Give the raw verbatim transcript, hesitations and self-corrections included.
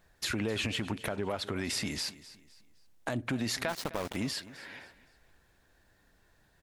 its relationship with cardiovascular disease. And to discuss about this,